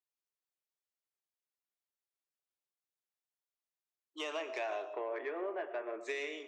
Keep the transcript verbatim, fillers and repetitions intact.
いやなんかこう世の中の全員